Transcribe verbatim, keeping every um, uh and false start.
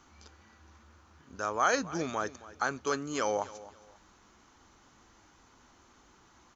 давай думать антонио